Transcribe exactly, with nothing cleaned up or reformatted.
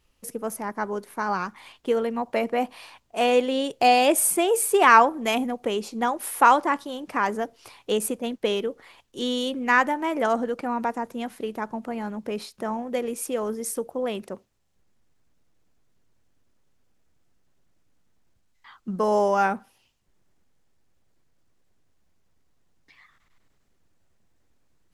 que você acabou de falar, que o lemon pepper, ele é essencial, né, no peixe. Não falta aqui em casa esse tempero. E nada melhor do que uma batatinha frita acompanhando um peixe tão delicioso e suculento. Boa.